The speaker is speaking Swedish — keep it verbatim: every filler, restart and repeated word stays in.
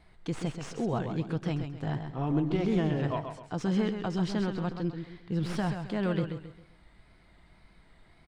i sex år gick och tänkte ja, men det livet. Ja. Alltså, hur, alltså känner du att du har varit en liksom, sökare och lite